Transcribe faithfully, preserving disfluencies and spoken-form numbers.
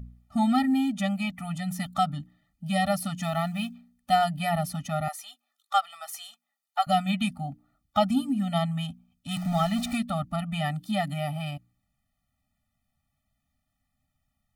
Humour نے جنگ ٹروجن سے قبل گیارہ سو چورانوے تا گیارہ سو چوراسی قبل مسیح اگامیڈے کو قدیم یونان میں ایک معالج کے طور پر بیان کیا گیا ہے۔